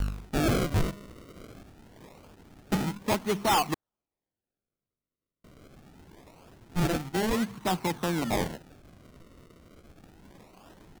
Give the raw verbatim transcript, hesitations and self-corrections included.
Check this out. There's a very special thing about it.